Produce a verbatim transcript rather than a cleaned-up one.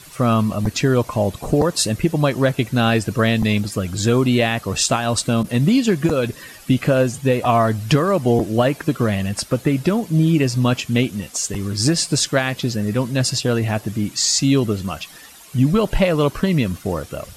from a material called quartz, and people might recognize the brand names like Zodiac or Stylestone. And these are good because they are durable like the granites, but they don't need as much maintenance. They resist the scratches, and they don't necessarily have to be sealed as much. You will pay a little premium for it, though.